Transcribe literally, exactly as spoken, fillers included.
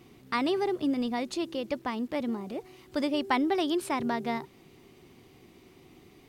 அனைவரும் இந்த நிகழ்ச்சியை கேட்டு பயன்பெறுமாறு புதுகை பண்பலையின் சார்பாக